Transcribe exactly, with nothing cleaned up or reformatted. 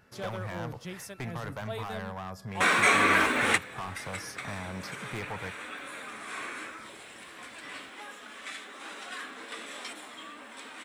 don't have. Being part of Empire allows me to do the process and be able to.